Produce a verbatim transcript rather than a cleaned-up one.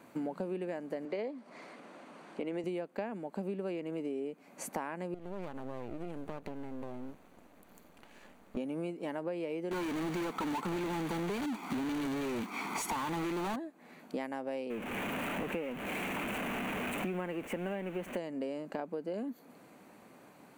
ముఖ విలువ ఎంత అంటే ఎనిమిది యొక్క ముఖ విలువ ఎనిమిది, స్థాన విలువ ఎనభై. ఇది ఇంపార్టెంట్ అండి. ఎనిమిది ఎనభై ఐదులో ఎనిమిది యొక్క ముఖ విలువ ఎంతండి? ఎనిమిది, స్థాన విలువ ఎనభై. ఓకే, ఇవి మనకి చిన్నవి అనిపిస్తాయండి, కాకపోతే